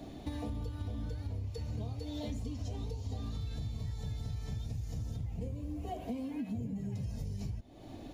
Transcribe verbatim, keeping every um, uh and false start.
còn lời gì trong ta đến với em hay người